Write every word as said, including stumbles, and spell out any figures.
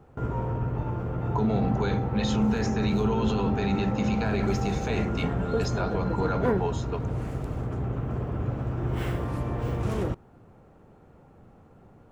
Comunque, nessun test rigoroso per identificare questi effetti è stato ancora proposto.